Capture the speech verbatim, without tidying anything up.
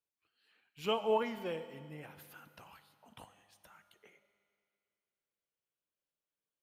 Jean Orivet est né à Saint-Henri, entre Estaing et